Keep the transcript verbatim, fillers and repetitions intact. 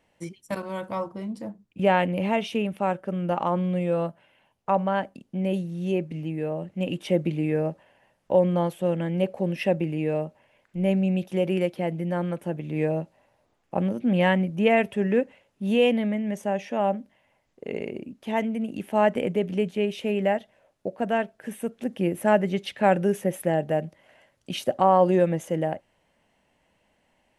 Fiziksel olarak algılayınca. Yani her şeyin farkında, anlıyor ama ne yiyebiliyor, ne içebiliyor. Ondan sonra ne konuşabiliyor, ne mimikleriyle kendini anlatabiliyor. Anladın mı? Yani diğer türlü yeğenimin mesela şu an e, kendini ifade edebileceği şeyler o kadar kısıtlı ki sadece çıkardığı seslerden işte ağlıyor mesela.